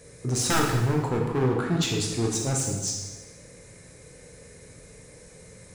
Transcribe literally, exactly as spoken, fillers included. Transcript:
The soul can incorporate creatures to its essence.